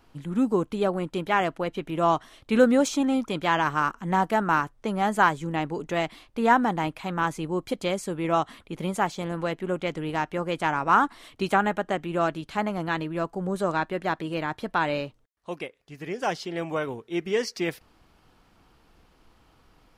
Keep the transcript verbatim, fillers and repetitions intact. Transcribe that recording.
လူလူကိုတရားဝင်တင်ပြတဲ့ပွဲဖြစ်ပြီးတော့ဒီလိုမျိုးရှင်းလင်းတင်ပြတာဟာအနာဂတ်မှာသင်ခန်းစာယူနိုင်ဖို့အတွက်တရားမှန်တိုင်းခိုင်မာစေဖို့ဖြစ်တယ်ဆိုပြီးတော့ဒီသတင်းစာရှင်းလင်းပွဲပြုလုပ်တဲ့သူတွေကပြောခဲ့ကြတာပါဒီကြောင့်နဲ့ပတ်သက်ပြီးတော့ဒီထိုင်းနိုင်ငံကနေပြီးတော့ကိုမိုးစော်ကပြောပြပေးခဲ့တာဖြစ်ပါတယ်ဟုတ်ကဲ့ဒီသတင်းစာရှင်းလင်းပွဲကို A B S Chief